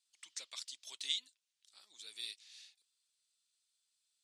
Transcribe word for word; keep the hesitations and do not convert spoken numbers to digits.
toute la partie protéines. Hein, vous avez